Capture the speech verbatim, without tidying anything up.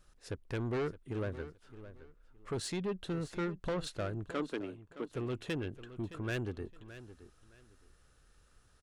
September eleventh. Proceeded to the third posta in company with the lieutenant who commanded it.